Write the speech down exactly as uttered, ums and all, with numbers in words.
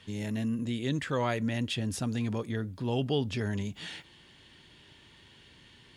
And in the intro, I mentioned something about your global journey.